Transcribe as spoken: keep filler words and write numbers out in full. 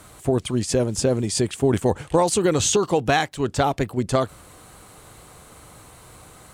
four three seven, seven six four four. We're also going to circle back to a topic we talked